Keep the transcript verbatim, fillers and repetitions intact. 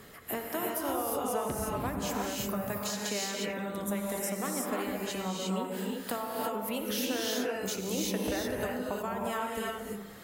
To, co zaobserwowaliśmy w kontekście zainteresowania feriami zimowymi, to większe, silniejsze trendy do kupowania tych